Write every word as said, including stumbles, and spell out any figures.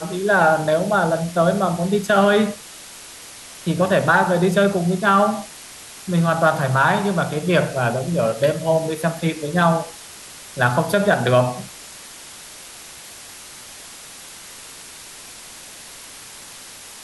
Ý là nếu mà lần tới mà muốn đi chơi thì có thể ba người đi chơi cùng với nhau, mình hoàn toàn thoải mái. Nhưng mà cái việc là giống như đêm hôm đi xem phim với nhau là không chấp nhận được.